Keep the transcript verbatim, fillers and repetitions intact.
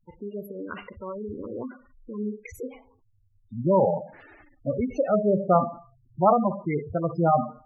että miten siinä on ehkä toiminut ja, ja miksi? Joo. No itse asiassa varmasti sellaisia